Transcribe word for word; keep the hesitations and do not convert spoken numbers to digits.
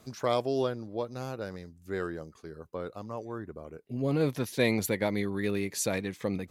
travel and whatnot, I mean, very unclear, but I'm not worried about it. One of the things that got me really excited from the